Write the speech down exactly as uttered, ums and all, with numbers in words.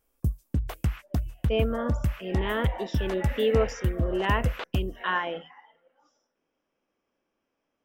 Temas en A y genitivo singular en A E.